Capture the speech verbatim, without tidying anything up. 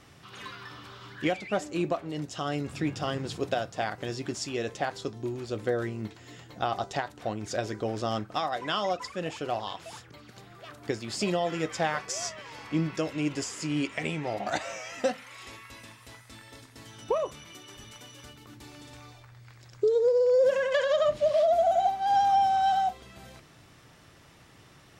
You have to press A button in time three times with that attack, and as you can see, it attacks with moves of varying uh, attack points as it goes on. Alright, now let's finish it off. Because you've seen all the attacks, you don't need to see any more. Woo!